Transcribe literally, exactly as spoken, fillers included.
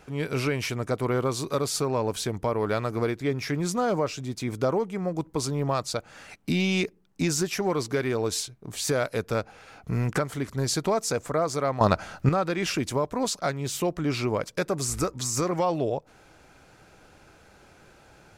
Женщина, которая раз, рассылала всем пароли, она говорит, я ничего не знаю, ваши дети в дороге могут позаниматься. И из-за чего разгорелась вся эта конфликтная ситуация? Фраза Романа: надо решить вопрос, а не сопли жевать. Это взорвало